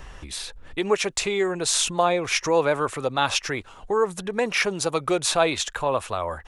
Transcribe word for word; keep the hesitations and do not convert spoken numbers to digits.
in which a tear and a smile strove ever for the mastery, were of the dimensions of a good-sized cauliflower,